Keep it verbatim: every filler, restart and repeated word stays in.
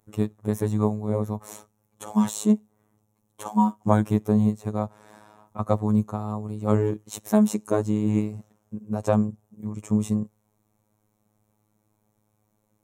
이렇게 메시지가 온 거예요. 그래서 청아씨? 청아? 막 이렇게 했더니 제가 아까 보니까 우리 열, 십삼 시까지 낮잠 우리 주무신